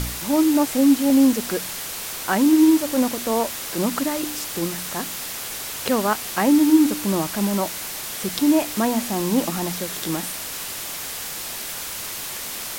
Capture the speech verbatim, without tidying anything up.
日本の先住民族アイヌ民族のことをどのくらい知っていますか？今日はアイヌ民族の若者関根摩耶さんにお話を聞きます。